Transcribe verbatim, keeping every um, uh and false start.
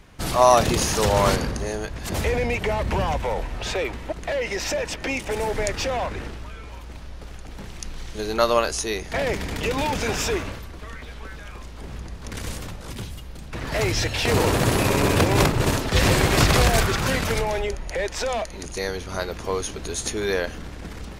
Oh, he's still on it, damn it. Enemy got Bravo. Say, hey, your set's beefing over at Charlie. There's another one at C. Hey, you're losing C. Hey, secure. Mm-hmm. The enemy squad is creeping on you. Heads up. He's damaged behind the post, but there's two there.